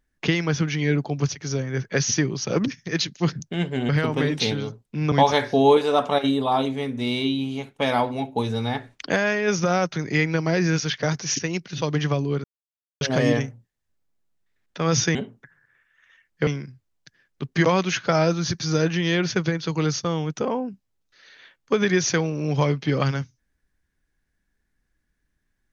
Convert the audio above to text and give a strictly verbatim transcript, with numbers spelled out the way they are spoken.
queima seu dinheiro como você quiser ainda. É seu, sabe? É tipo, Uhum, super realmente entendo. não Qualquer entendo. coisa dá pra ir lá e vender e recuperar alguma coisa, né? É, exato. E ainda mais essas cartas sempre sobem de valor, elas caírem. É. Então, assim, Hum? eu, no pior dos casos, se precisar de dinheiro, você vende sua coleção. Então, poderia ser um, um hobby pior, né?